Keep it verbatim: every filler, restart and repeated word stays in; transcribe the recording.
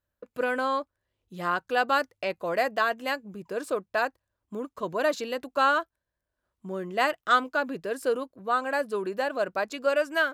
प्रणव, ह्या क्लबांत एकोड्या दादल्यांक भितर सोडटात म्हूण खबर आशिल्लें तुका? म्हणल्यार आमकां भितर सरूंक वांगडा जोडीदार व्हरपाची गरज ना.